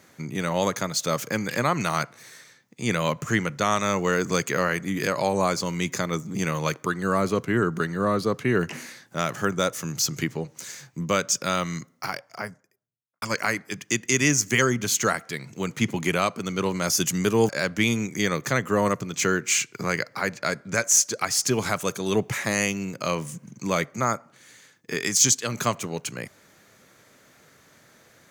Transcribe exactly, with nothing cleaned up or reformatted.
you know, all that kind of stuff. And and I'm not, you know, a prima donna where like, all right, all eyes on me kind of, you know, like bring your eyes up here, bring your eyes up here. Uh, I've heard that from some people. But um, I, I, I like I it, it is very distracting when people get up in the middle of a message, middle of uh, being, you know, kind of growing up in the church. Like I, I that's I still have like a little pang of like not. It's just uncomfortable to me.